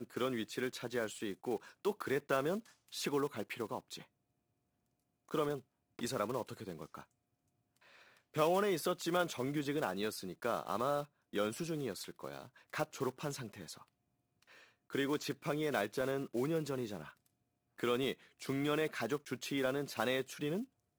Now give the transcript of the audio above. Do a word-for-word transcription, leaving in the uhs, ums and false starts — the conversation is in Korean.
그런 위치를 차지할 수 있고 또 그랬다면 시골로 갈 필요가 없지. 그러면 이 사람은 어떻게 된 걸까? 병원에 있었지만 정규직은 아니었으니까 아마 연수 중이었을 거야. 갓 졸업한 상태에서. 그리고 지팡이의 날짜는 오 년 전이잖아. 그러니 중년의 가족 주치의라는 자네의 추리는